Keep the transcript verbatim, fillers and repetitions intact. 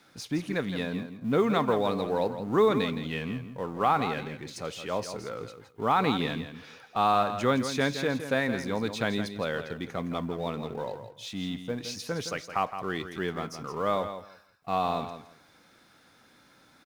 Speaking of yin, no number one in the world, ruining yin, or Ronnie, I think is how she also goes. Ronnie Yin uh, joins Shan Shan Feng as the only Chinese player to become number one in the world. She finished, she's finished like top three, three events in a row. Um,